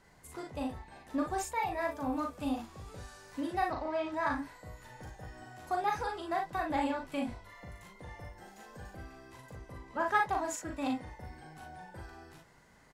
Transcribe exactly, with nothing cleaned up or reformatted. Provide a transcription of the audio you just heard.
作って残したいなと思って、みんなの応援がこんな風になったんだよって分かってほしくて。